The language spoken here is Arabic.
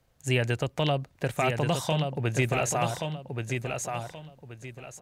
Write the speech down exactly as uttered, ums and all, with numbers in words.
زيادة الطلب ترفع التضخم وبتزيد الأسعار وبتزيد الأسعار وبتزيد الأسعار